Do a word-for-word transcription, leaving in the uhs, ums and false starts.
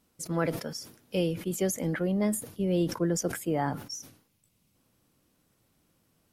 Muertos, edificios en ruinas y vehículos oxidados.